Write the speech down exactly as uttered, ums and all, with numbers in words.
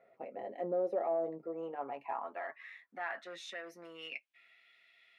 appointment. And those are all in green on my calendar. That just shows me